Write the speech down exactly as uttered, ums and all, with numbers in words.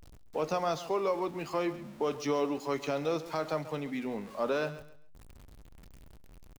با تمسخر لابد میخوای با جارو خاک‌انداز پرتم کنی بیرون، آره؟